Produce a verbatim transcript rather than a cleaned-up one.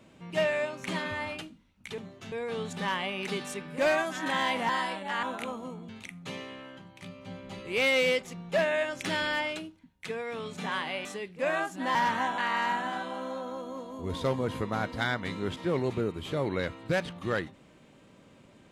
Girls' night, girls' night, it's a girls' night out. Yeah, it's a girls' night, girls' night, it's a girls' night out. With so much for my timing, there's still a little bit of the show left. That's great.